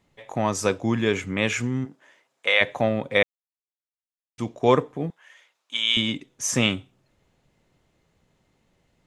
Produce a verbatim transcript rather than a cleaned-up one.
com as agulhas mesmo, é com é do corpo e sim,